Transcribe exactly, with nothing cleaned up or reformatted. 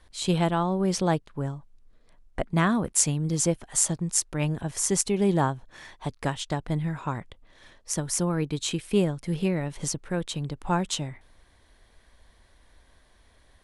She had always liked Will, but now it seemed as if a sudden spring of sisterly love had gushed up in her heart, so sorry did she feel to hear of his approaching departure.